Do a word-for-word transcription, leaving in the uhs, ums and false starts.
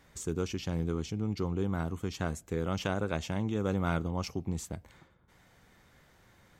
صداشو شنیده باشید، اون جمله معروفش هست تهران شهر قشنگیه ولی مردماش خوب نیستن.